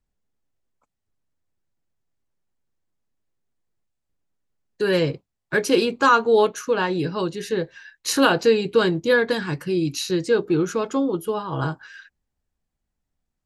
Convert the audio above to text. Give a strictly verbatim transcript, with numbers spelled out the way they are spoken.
对，而且一大锅出来以后，就是吃了这一顿，第二顿还可以吃。就比如说中午做好了。